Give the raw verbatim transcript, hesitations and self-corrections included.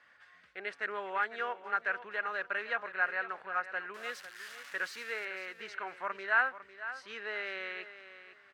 en este nuevo año, una tertulia no de previa porque la Real no juega hasta el lunes, pero sí de disconformidad, sí de